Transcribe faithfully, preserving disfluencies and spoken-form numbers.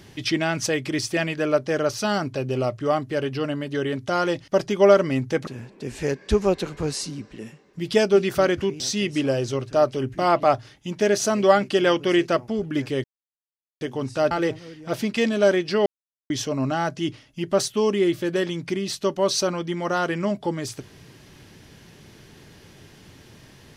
Vicinanza ai cristiani della Terra Santa e della più ampia regione medio-orientale, particolarmente. De faire tout votre possible. Vi chiedo di fare tutto possibile, ha esortato il Papa, interessando anche le autorità pubbliche affinché nella regione in cui sono nati i pastori e i fedeli in Cristo possano dimorare non come stranieri